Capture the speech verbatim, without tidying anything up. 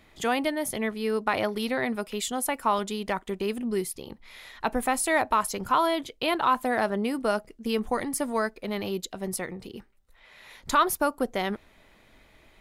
Joined in this interview by a leader in vocational psychology, Doctor David Bluestein, a professor at Boston College and author of a new book, The Importance of Work in an Age of Uncertainty. Tom spoke with them.